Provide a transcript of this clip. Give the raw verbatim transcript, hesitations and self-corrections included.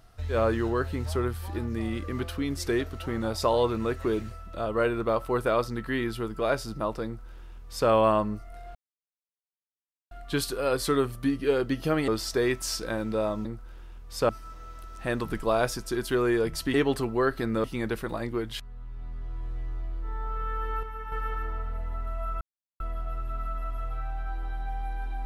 Uh, you're working sort of in the in-between state between a solid and liquid, uh, right at about four thousand degrees where the glass is melting. So um, just uh, sort of be, uh, becoming those states and um, so handle the glass. It's it's really like being able to work in the speaking a different language.